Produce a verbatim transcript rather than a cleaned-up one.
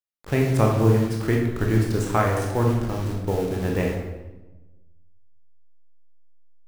Planes on Williams Creek produced as high as forty tons of gold in a day.